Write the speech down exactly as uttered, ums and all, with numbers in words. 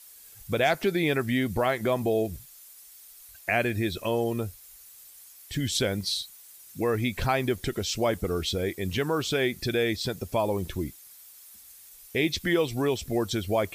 But after the interview, Bryant Gumbel added his own two cents where he kind of took a swipe at Irsay. And Jim Irsay today sent the following tweet. H B O's Real Sports is why